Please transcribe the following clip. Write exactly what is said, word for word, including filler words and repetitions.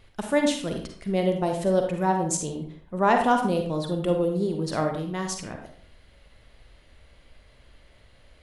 A French fleet, commanded by Philip de Ravenstein, arrived off Naples when d'Aubigny was already master of it.